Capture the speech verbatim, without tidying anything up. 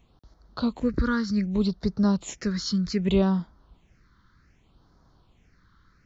какой праздник будет пятнадцатого сентября